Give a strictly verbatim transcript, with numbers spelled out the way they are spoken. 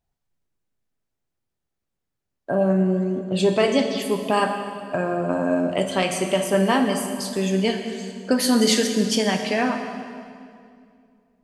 Euh, je veux pas dire qu'il faut pas euh, être avec ces personnes-là, mais c- ce que je veux dire, comme ce sont des choses qui me tiennent à cœur,